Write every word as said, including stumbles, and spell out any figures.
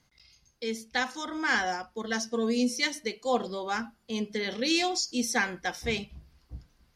Está formada por las provincias de Córdoba, Entre Ríos y Santa Fe.